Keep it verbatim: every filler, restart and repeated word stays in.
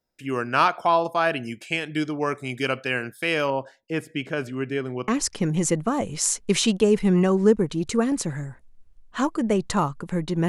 If you are not qualified and you can't do the work and you get up there and fail, it's because you were dealing with... Ask him his advice if she gave him no liberty to answer her. How could they talk of her domestic